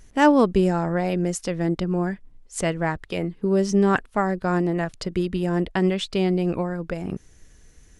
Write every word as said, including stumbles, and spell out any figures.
"That will be all right, Mister Ventimore," said Rapkin, who was not far gone enough to be beyond understanding or obeying.